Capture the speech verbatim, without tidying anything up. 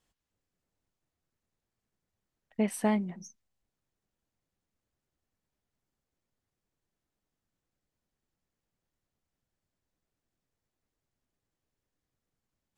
Tres años.